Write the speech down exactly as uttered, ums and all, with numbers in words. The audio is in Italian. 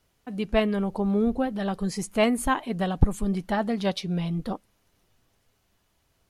Dipendono comunque dalla consistenza e dalla profondità del giacimento.